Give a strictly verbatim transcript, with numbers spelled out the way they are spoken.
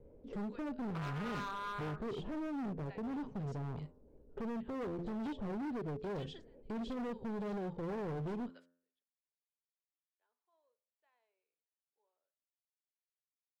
경찰관은 모두 환영한다고 말했습니다. 그는 또 정부 관리들에게 인터넷 공간에서 미리